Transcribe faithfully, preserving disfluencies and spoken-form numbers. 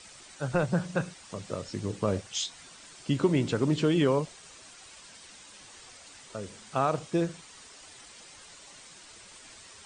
Fantastico, vai. Chi comincia? Comincio io? Vai. Arte.